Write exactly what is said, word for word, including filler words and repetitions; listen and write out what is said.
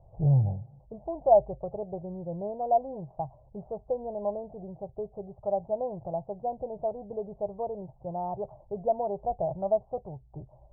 Il punto è che potrebbe venire meno la linfa, il sostegno nei momenti di incertezza e di scoraggiamento, la sorgente inesauribile di fervore missionario e di amore fraterno verso tutti.